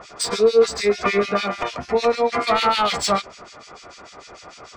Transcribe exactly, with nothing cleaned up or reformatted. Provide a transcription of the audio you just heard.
sucedida por un paso.